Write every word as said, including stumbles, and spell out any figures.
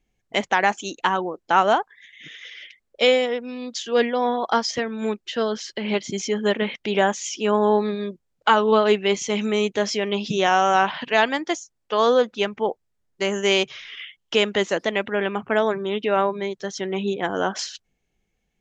estar así agotada. Em, suelo hacer muchos ejercicios de respiración, hago a veces meditaciones guiadas, realmente es todo el tiempo, desde que empecé a tener problemas para dormir, yo hago meditaciones guiadas.